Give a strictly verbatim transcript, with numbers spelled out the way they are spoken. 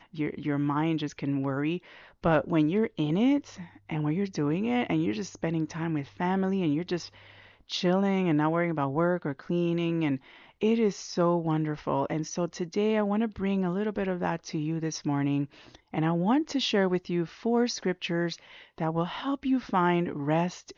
your your mind just can worry. But when you're in it and when you're doing it and you're just spending time with family and you're just chilling and not worrying about work or cleaning, and it is so wonderful. And so today I want to bring a little bit of that to you this morning, and I want to share with you four scriptures that will help you find rest